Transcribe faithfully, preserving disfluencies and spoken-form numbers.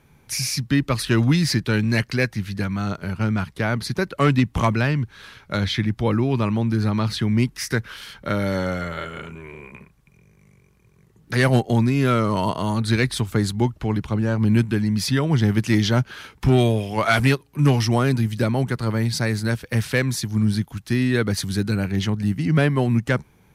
anticiper, parce que oui, c'est un athlète évidemment euh, remarquable. C'est peut-être un des problèmes euh, chez les poids lourds dans le monde des arts martiaux mixtes. Euh... D'ailleurs, on, on est euh, en, en direct sur Facebook pour les premières minutes de l'émission. J'invite les gens pour à venir nous rejoindre, évidemment, au quatre-vingt-seize neuf F M si vous nous écoutez, ben, si vous êtes dans la région de Lévis. Même, on nous capte